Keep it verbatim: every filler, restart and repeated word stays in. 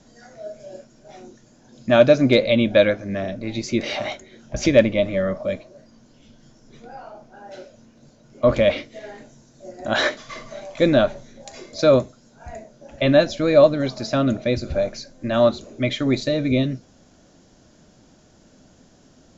Now it doesn't get any better than that. Did you see that? Let's see that again here real quick. Okay. Uh, good enough. So, and that's really all there is to sound and face effects. Now let's make sure we save again.